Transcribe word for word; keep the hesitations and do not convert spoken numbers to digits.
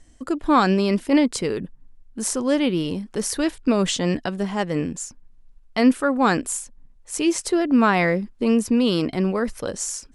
Look upon the infinitude, the solidity, the swift motion of the heavens, and for once cease to admire things mean and worthless.